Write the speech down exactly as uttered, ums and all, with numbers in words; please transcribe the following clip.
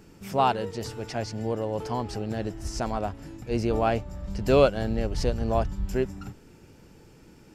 Flooded, just we're chasing water all the time, so we needed some other easier way to do it, and yeah, we certainly liked drip.